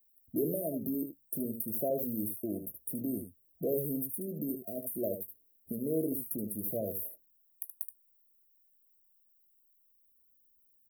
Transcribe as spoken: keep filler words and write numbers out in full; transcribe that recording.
The man dey twenty-five years old today, but he still dey act like he no reach twenty-five.